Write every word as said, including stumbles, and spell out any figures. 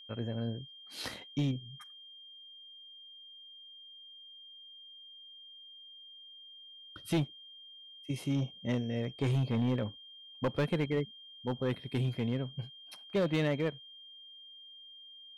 La risa graciosa. Y sí, sí, sí, el, eh, que es ingeniero. ¿Vos podés creer que, vos podés creer que es ingeniero? Que no tiene nada que ver.